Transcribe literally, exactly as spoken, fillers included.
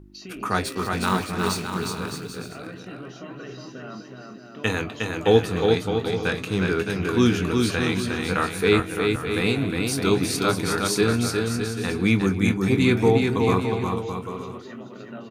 Christ was not risen. And, and ultimately, ultimately that came to the conclusion of saying that our faith, faith, vain, may still be stuck in our sins, and we would be pitiable above all.